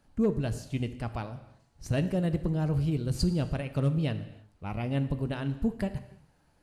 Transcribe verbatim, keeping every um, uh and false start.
dua belas unit kapal. Selain karena dipengaruhi lesunya perekonomian, larangan penggunaan pukat